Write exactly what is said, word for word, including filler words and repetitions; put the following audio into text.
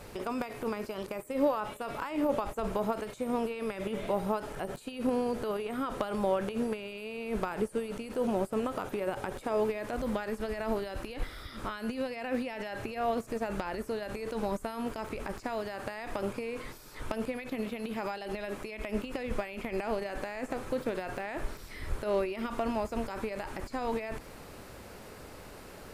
Welcome back to my channel. कैसे हो आप सब? आई होप आप सब बहुत अच्छे होंगे। मैं भी बहुत अच्छी हूँ। तो यहाँ पर मॉर्निंग में बारिश हुई थी तो मौसम ना काफ़ी ज़्यादा अच्छा हो गया था। तो बारिश वगैरह हो जाती है, आंधी वगैरह भी आ जाती है और उसके साथ बारिश हो जाती है तो मौसम काफ़ी अच्छा हो जाता है। पंखे पंखे में ठंडी ठंडी हवा लगने लगती है, टंकी का भी पानी ठंडा हो जाता है, सब कुछ हो जाता है। तो यहाँ पर मौसम काफ़ी ज़्यादा अच्छा हो गया।